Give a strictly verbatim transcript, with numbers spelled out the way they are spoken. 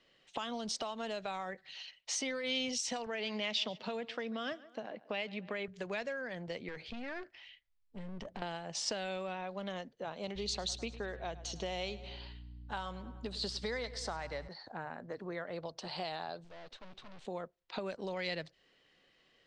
final installment of our series celebrating National Poetry Month. Uh, glad you braved the weather and that you're here. And uh, so I want to uh, introduce our speaker uh, today. Um, I was just very excited uh, that we are able to have uh, twenty twenty-four Poet Laureate of